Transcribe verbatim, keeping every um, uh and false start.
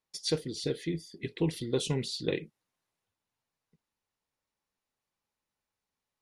D tafelsafit, iṭṭul fell-as umeslay.